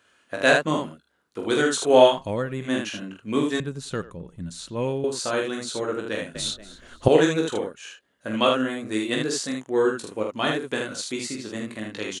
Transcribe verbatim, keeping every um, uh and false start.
At that moment, the withered squaw, already mentioned, moved into the circle in a slow, sidling sort of a dance, holding the torch and muttering the indistinct words of what might have been a species of incantation.